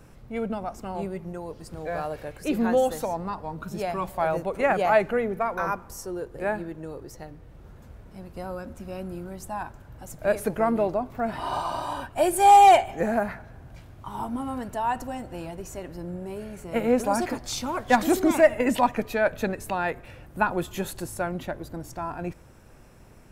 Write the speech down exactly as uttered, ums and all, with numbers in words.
You would know that's Noel. You would know it was Noel yeah. Gallagher. Even more this. so on that one because yeah, his profile. The, but yeah, yeah, I agree with that one. Absolutely, yeah. you would know it was him. There we go, empty venue. Where's that? That's a uh, it's the Grand Ole Opry. Is it? Yeah. Oh, my mum and dad went there. They said it was amazing. It is it like, like a, a church. Yeah, I was just going to say it is like a church, and it's like that was just as sound check was going to start, and he.